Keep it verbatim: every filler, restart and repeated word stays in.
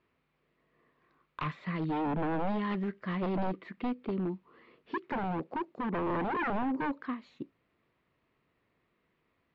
朝夕の宮使いにつけても人の心をも動かし、